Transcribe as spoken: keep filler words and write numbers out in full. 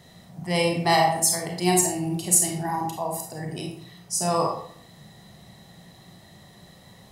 they met and started dancing and kissing around twelve thirty. So